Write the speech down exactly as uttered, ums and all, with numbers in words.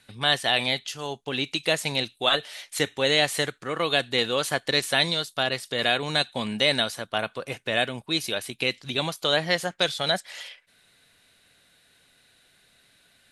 Es más, han hecho políticas en el cual se puede hacer prórrogas de dos a tres años para esperar una condena, o sea, para po- esperar un juicio. Así que, digamos, todas esas personas